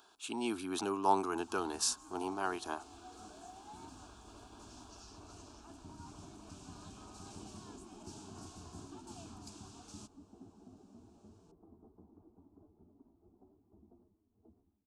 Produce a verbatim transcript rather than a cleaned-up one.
She knew he was no longer an Adonis when he married her.